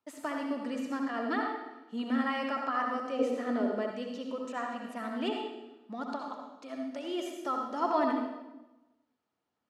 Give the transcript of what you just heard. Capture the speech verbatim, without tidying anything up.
यसपालिको ग्रीष्मकालमा हिमालयका पार्वतीय स्थानहरूमा देखिएको ट्राफिक जामले म त अत्यन्तै स्तब्ध बने।